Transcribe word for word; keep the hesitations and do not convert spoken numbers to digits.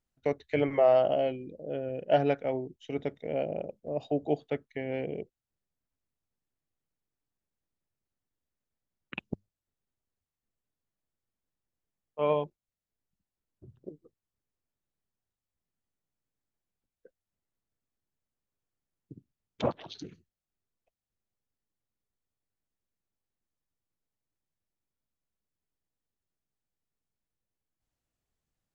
تقعد تتكلم مع ال- آه، أهلك أو أسرتك، آه، أخوك أختك، آه، اه.